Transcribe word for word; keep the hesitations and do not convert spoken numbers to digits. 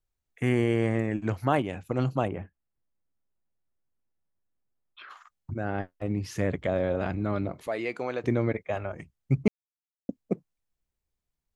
Eh, los mayas, fueron los mayas. Nah, ni cerca, de verdad. No, no, fallé como latinoamericano ahí.